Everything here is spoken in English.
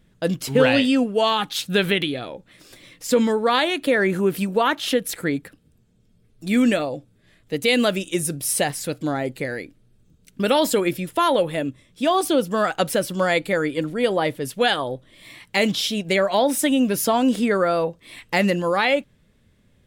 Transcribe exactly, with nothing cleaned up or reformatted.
until right. you watch the video. So Mariah Carey, who if you watch Schitt's Creek, you know that Dan Levy is obsessed with Mariah Carey. But also, if you follow him, he also is Mar- obsessed with Mariah Carey in real life as well. And she, they're all singing the song Hero, and then Mariah